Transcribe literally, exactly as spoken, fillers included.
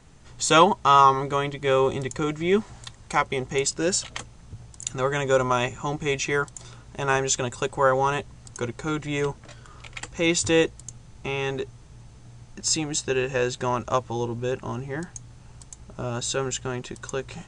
So um, I'm going to go into Code View, copy and paste this, and then we're going to go to my home page here, and I'm just going to click where I want it, go to Code View, paste it, and it seems that it has gone up a little bit on here. Uh, so I'm just going to click